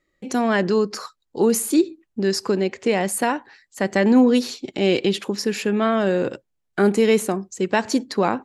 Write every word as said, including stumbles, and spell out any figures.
permettant à d'autres aussi de se connecter à ça, ça t'a nourri. Et, et je trouve ce chemin euh, intéressant. C'est parti de toi.